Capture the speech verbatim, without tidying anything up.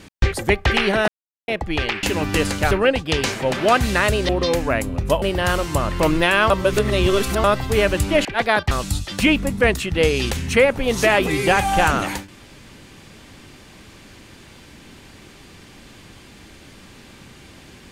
Vic Behind Champion discount. The Renegade for one ninety-nine Auto Wrangler for twenty-nine a month. From now to the nearest month, we have a dish. I got counts. Jeep Adventure Days. champion value dot com.